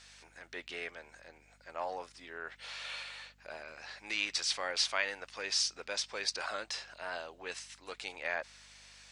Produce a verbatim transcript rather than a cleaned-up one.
and big game and, and, and all of your uh, needs as far as finding the place, the best place to hunt, uh, with looking at